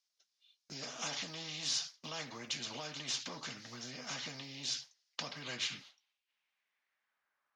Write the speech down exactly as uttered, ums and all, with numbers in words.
The Akanese language is widely spoken with the Akanese population.